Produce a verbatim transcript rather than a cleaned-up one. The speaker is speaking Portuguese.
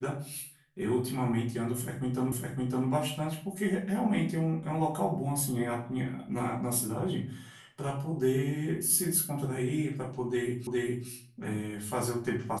Eu ultimamente ando frequentando, frequentando bastante, porque realmente é um, é um local bom assim é, a- na, na cidade para poder se descontrair, para poder, poder é, fazer o tempo